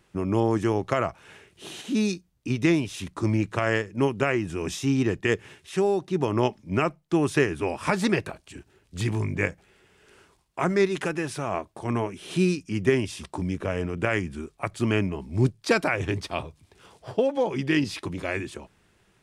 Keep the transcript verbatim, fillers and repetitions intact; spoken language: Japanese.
の農場から非遺伝子組み換えの大豆を仕入れて小規模の納豆製造を始めたっちゅう。自分でアメリカでさ、この非遺伝子組み換えの大豆集めんのむっちゃ大変ちゃう。ほぼ遺伝子組み換えでしょ。